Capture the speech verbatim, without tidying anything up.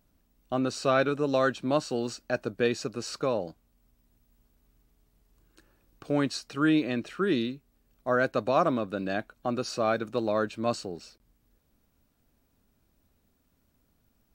On the side of the large muscles at the base of the skull. Points three and three are at the bottom of the neck on the side of the large muscles.